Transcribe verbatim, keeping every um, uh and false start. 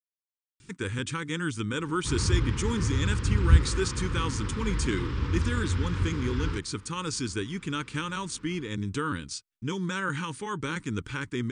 The Hedgehog enters the metaverse as Sega joins the N F T ranks this two thousand twenty-two. If there is one thing the Olympics have taught us is that you cannot count out speed and endurance. No matter how far back in the pack they